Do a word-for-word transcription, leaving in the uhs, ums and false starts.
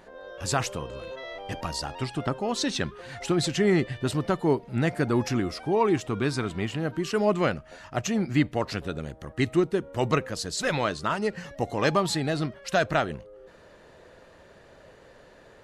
A zašto odvojeno? E pa zato što tako osjećam, što mi se čini da smo tako nekada učili u školi, što bez razmišljanja pišemo odvojeno. A čim vi počnete da me propitujete, pobrka se sve moje znanje, pokolebam se i ne znam šta je pravilno.